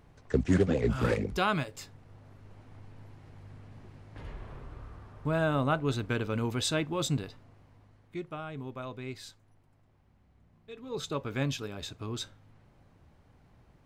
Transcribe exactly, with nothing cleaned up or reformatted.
Computer mainframe. Oh, damn it. Well, that was a bit of an oversight, wasn't it? Goodbye, mobile base. It will stop eventually, I suppose.